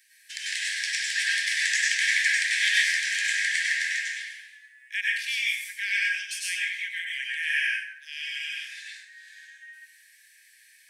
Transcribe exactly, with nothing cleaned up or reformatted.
And he's the guy that looks like he could be my dad. Uh...